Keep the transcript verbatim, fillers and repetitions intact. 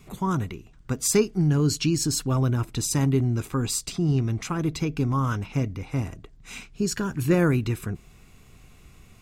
quantity. But Satan knows Jesus well enough to send in the first team and try to take him on head to head. He's got very different